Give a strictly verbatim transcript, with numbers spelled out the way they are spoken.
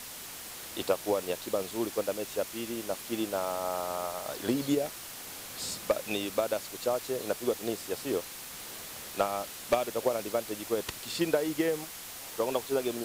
itakuwa ni akiba nzuri kwenda mechi ya pili nafikiri na Libya. Ni baada ya siku chache inapigwa Tunisia, sio? Na bado itakuwa na advantage kwetu. Tukishinda hii game tutakwenda kucheza game